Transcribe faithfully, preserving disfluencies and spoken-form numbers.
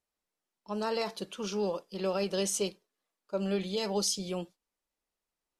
En alerte toujours et l'oreille dressée, comme le lièvre au sillon.